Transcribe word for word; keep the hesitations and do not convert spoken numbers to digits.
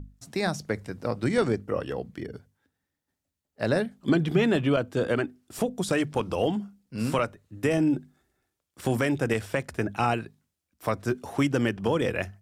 det aspektet, ja, då gör vi ett bra jobb ju. Eller? Men du menar du att äh, men, fokus är ju på dem mm. för att den förväntade effekten är för att skydda medborgare?